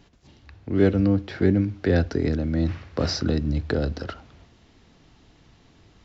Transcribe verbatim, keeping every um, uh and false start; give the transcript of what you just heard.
вернуть фильм пятый элемент последний кадр